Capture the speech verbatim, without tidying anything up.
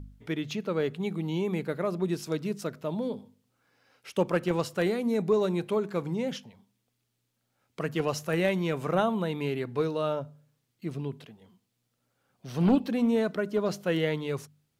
перечитывая книгу Неемии, как раз будет сводиться к тому, что противостояние было не только внешним, противостояние в равной мере было и внутренним. Внутреннее противостояние